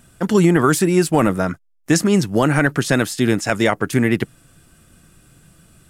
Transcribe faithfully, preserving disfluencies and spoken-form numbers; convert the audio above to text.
Temple University is one of them. This means one hundred percent of students have the opportunity to